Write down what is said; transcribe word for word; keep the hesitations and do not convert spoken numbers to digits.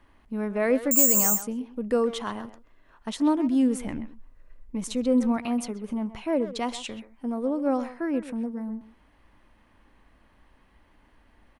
You are very forgiving, Elsie. But go, child. I shall not abuse him." Mister Dinsmore answered with an imperative gesture, and the little girl hurried from the room.